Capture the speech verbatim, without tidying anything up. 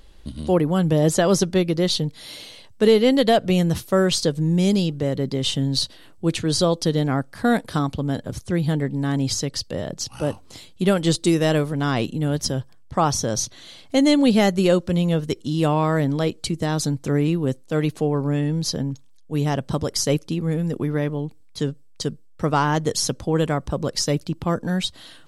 mm-hmm. forty-one beds. That was a big addition. But it ended up being the first of many bed additions, which resulted in our current complement of three hundred ninety-six beds. Wow. But you don't just do that overnight. You know, it's a process. And then we had the opening of the E R in late two thousand three with thirty-four rooms, and we had a public safety room that we were able to, to provide that supported our public safety partners